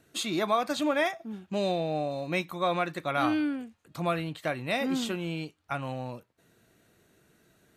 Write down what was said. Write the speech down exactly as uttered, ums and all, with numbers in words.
し、いや、まあ私もね、うん、もう、姪っ子が生まれてから、うん、泊まりに来たりね、うん、一緒に、あの、